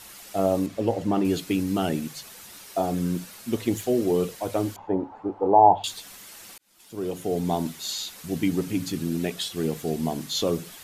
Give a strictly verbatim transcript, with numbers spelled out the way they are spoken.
Um, a lot of money has been made. Um, looking forward, I don't think that the last three or four months will be repeated in the next three or four months. So